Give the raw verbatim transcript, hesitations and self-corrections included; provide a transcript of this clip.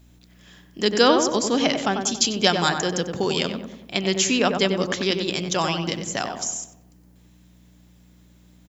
The girls also had fun teaching their mother the poem, and the three of them were clearly enjoying themselves.